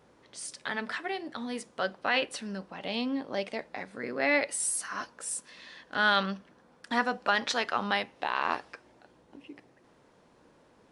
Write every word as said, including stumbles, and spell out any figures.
Just, and I'm covered in all these bug bites from the wedding. Like, they're everywhere. It sucks. Um, I have a bunch like on my back.